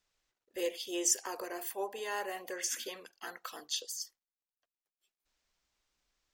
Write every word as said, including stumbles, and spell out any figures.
where his agoraphobia renders him unconscious.